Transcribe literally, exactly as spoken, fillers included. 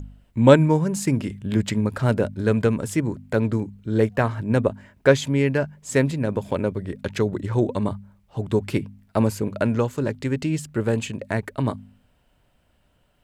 ꯃꯟꯃꯣꯍꯟ ꯁꯤꯡꯍꯒꯤ ꯂꯨꯆꯤꯡ ꯃꯈꯥꯗ ꯂꯝꯗꯝ ꯑꯁꯤꯕꯨ ꯇꯪꯗꯨ ꯂꯩꯇꯥꯍꯟꯅꯕ ꯀꯁꯃꯤꯔꯗ ꯁꯦꯝꯖꯤꯟꯅꯕ ꯍꯣꯠꯅꯕꯒꯤ ꯑꯆꯧꯕ ꯏꯍꯧ ꯑꯃ ꯍꯧꯗꯣꯛꯈꯤ ꯑꯃꯁꯨꯡ ꯑꯟꯂꯣꯐꯨꯜ ꯑꯦꯛꯇꯤꯚꯤꯇꯤꯁ ꯄ꯭ꯔꯤꯚꯦꯟꯁꯟ ꯑꯦꯛ ꯑꯃ